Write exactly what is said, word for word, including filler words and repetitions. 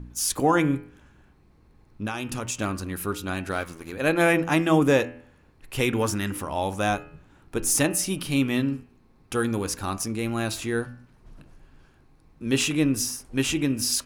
scoring nine touchdowns on your first nine drives of the game. And I, I know that Cade wasn't in for all of that, but since he came in during the Wisconsin game last year, Michigan's Michigan's